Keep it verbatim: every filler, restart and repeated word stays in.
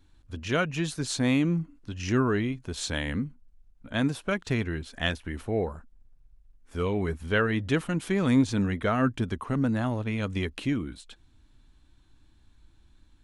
The judge is the same, the jury the same, and the spectators as before, though with very different feelings in regard to the criminality of the accused.